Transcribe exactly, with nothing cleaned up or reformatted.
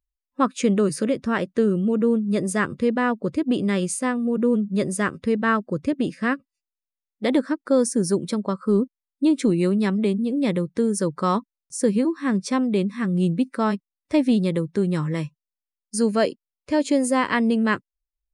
hoặc chuyển đổi số điện thoại từ module nhận dạng thuê bao của thiết bị này sang module nhận dạng thuê bao của thiết bị khác. Đã được hacker sử dụng trong quá khứ, nhưng chủ yếu nhắm đến những nhà đầu tư giàu có, sở hữu hàng trăm đến hàng nghìn Bitcoin, thay vì nhà đầu tư nhỏ lẻ. Dù vậy, theo chuyên gia an ninh mạng,